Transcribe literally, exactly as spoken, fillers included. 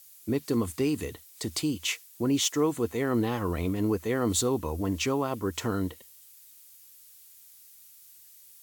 Miktam of David, to teach, when he strove with Aram Naharaim and with Aram Zobah when Joab returned.